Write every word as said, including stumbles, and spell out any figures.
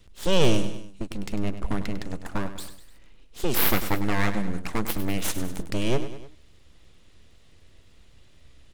He, he continued, pointing to the corpse, he suffered not in the consummation of the deed.